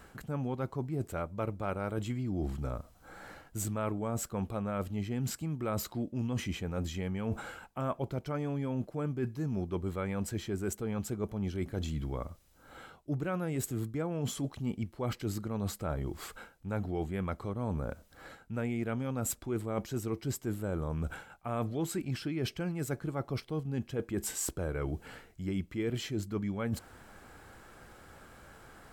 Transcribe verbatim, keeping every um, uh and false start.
Piękna młoda kobieta, Barbara Radziwiłłówna. Zmarła, skąpana w nieziemskim blasku, unosi się nad ziemią, a otaczają ją kłęby dymu dobywające się ze stojącego poniżej kadzidła. Ubrana jest w białą suknię i płaszcz z gronostajów. Na głowie ma koronę. Na jej ramiona spływa przezroczysty welon, a włosy i szyję szczelnie zakrywa kosztowny czepiec z pereł. Jej pierś zdobi łańcuch